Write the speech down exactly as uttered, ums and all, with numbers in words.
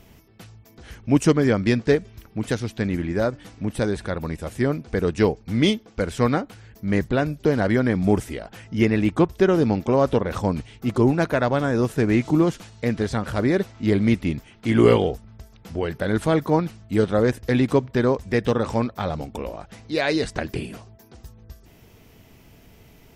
Mucho medio ambiente, mucha sostenibilidad, mucha descarbonización, pero yo, mi persona, me planto en avión en Murcia y en helicóptero de Moncloa a Torrejón y con una caravana de doce vehículos entre San Javier y el Mitin y luego vuelta en el Falcón y otra vez helicóptero de Torrejón a la Moncloa. Y ahí está el tío.